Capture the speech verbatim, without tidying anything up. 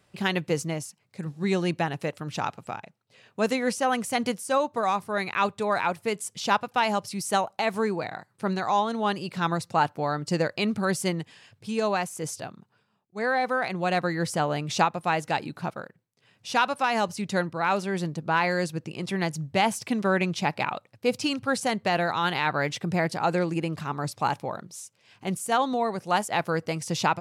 kind of business could really benefit from Shopify. Whether you're selling scented soap or offering outdoor outfits, Shopify helps you sell everywhere, from their all-in-one e-commerce platform to their in-person P O S system. Wherever and whatever you're selling, Shopify's got you covered. Shopify helps you turn browsers into buyers with the internet's best converting checkout, fifteen percent better on average compared to other leading commerce platforms. And sell more with less effort thanks to Shopify